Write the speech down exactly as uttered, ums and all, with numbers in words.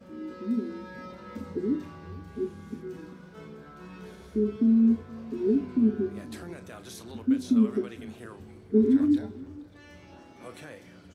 Yeah, turn that down just a little bit so everybody can hear. Turn it down. Okay.